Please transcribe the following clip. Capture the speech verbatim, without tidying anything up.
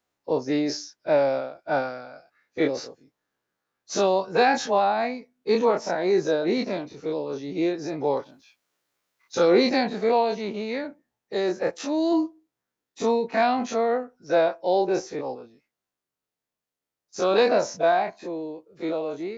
of this uh, uh, philosophy. So that's why Edward Said's return to philology here is important. So return to philology here is a tool to counter the oldest philology. So let us back to philology.